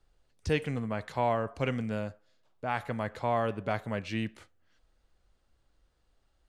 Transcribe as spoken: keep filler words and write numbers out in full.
take him to my car, put him in the back of my car, the back of my Jeep.